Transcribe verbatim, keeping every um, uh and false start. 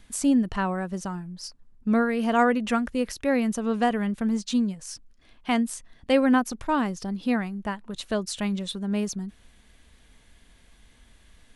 seen the power of his arms. Murray had already drunk the experience of a veteran from his genius. Hence, they were not surprised on hearing that which filled strangers with amazement.